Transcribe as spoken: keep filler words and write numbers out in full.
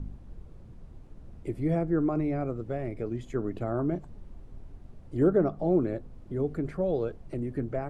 if you have your money out of the bank, at least your retirement, you're going to own it, you'll control it, and you can back